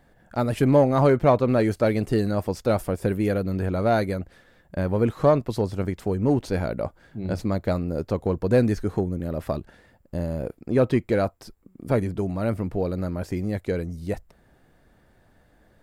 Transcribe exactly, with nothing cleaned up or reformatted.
Annars för många har ju pratat om det här, just Argentina har fått straffar serverade under hela vägen. Det var väl skönt på så sätt att de fick två emot sig här då. Mm. Så man kan ta koll på den diskussionen i alla fall. Jag tycker att faktiskt domaren från Polen, när Marciniak, gör en jätte